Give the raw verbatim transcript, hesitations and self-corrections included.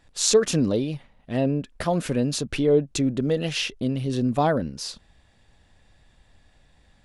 Certainly, and confidence appeared to diminish in his environs.